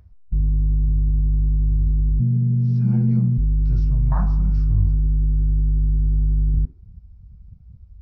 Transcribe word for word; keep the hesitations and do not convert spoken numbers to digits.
салют ты с ума сошел?